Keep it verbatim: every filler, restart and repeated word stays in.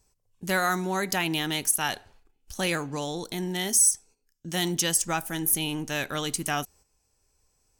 there are more dynamics that play a role in this than just referencing the early two thousands.